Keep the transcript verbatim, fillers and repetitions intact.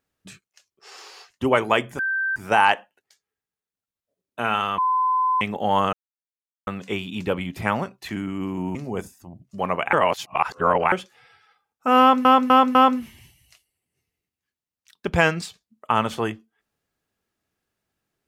Do I like the that um on on A E W talent to with one of our Hero Hours? Um, um, um, um, depends, honestly.